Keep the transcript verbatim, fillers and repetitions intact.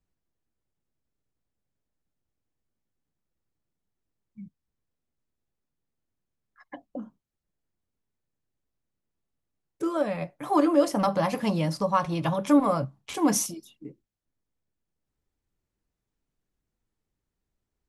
对，然后我就没有想到，本来是很严肃的话题，然后这么这么喜剧。